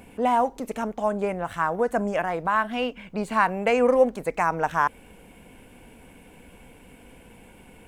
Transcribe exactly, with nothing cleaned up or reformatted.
แล้วกิจกรรมตอนเย็นล่ะคะว่าจะมีอะไรบ้างให้ดิฉันได้ร่วมกิจกรรมล่ะคะ